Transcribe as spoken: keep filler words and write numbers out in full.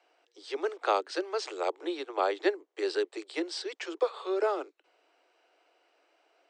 یمن کاغذن مز لبنہٕ ین واجنین بے ضابطگین سۭتۍ چھُس بہٕ حٲران۔